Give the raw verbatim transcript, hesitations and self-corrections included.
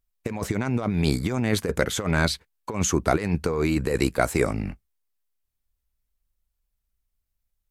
emocionando a millones de personas con su talento y dedicación.